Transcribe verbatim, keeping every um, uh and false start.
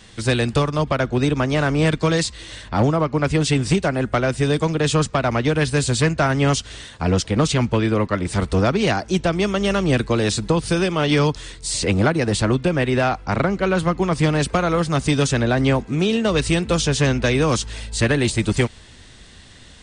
del entorno para acudir mañana miércoles a una vacunación sin cita en el Palacio de Congresos para mayores de sesenta años a los que no se han podido localizar todavía. Y también mañana miércoles doce de mayo en el área de salud de Mérida arrancan las vacunaciones para los nacidos en el año mil novecientos sesenta y dos. Será la institución